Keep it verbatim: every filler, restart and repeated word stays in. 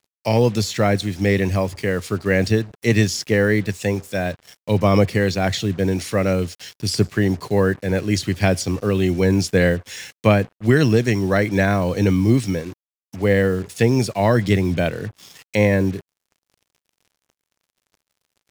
all of the strides we've made in healthcare for granted. It is scary to think that Obamacare has actually been in front of the Supreme Court, and at least we've had some early wins there. But we're living right now in a movement where things are getting better. And